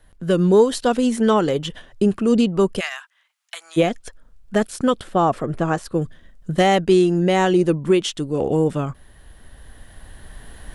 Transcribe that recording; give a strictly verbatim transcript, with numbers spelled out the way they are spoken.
The most of his knowledge included Beaucaire, and yet that's not far from Tarascon, there being merely the bridge to go over.